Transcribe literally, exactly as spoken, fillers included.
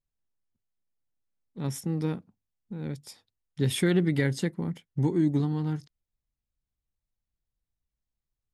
Aslında evet. Ya şöyle bir gerçek var. Bu uygulamalar